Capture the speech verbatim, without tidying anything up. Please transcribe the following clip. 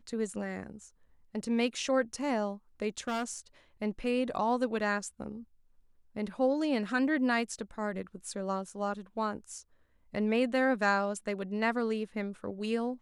to his lands, and to make short tale, they trussed and paid all that would ask them. And wholly an hundred knights departed with Sir Launcelot at once, and made their avows they would never leave him for weal